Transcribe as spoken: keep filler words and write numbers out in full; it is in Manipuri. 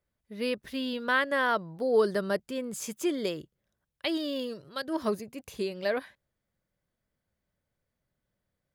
ꯔꯦꯐ꯭ꯔꯤ, ꯃꯥꯅ ꯕꯣꯜꯗ ꯃꯇꯤꯟ ꯁꯤꯠꯆꯤꯜꯂꯦ꯫ ꯑꯩ ꯃꯗꯨ ꯍꯧꯖꯤꯛꯇꯤ ꯊꯦꯡꯂꯔꯣꯏ꯫